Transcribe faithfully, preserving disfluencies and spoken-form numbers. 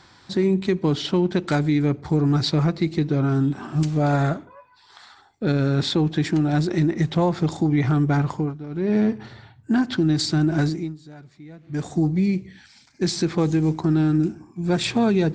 اینکه با صوت قوی و پرمساحتی که دارن و صوتشون از انعطاف خوبی هم برخورداره نتونستن از این ظرفیت به خوبی استفاده بکنن و شاید